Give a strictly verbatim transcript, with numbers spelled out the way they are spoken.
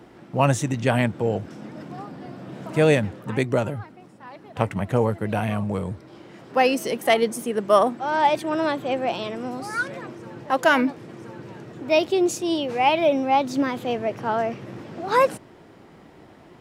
Want to see the giant bull. Killian, the big brother. Talk to my coworker, Diane Wu. Why are you so excited to see the bull? Uh, it's one of my favorite animals. How come? They can see red, and red's my favorite color. What?